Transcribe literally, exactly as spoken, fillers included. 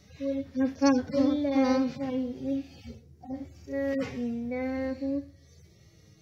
إلا شيء أحصيناه